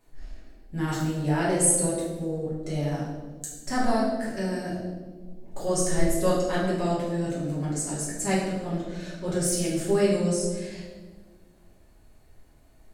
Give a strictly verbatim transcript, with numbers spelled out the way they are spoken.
nach Lineales, dort wo der Tabak äh, großteils dort angebaut wird und wo man das alles gezeigt bekommt, oder Cienfuegos.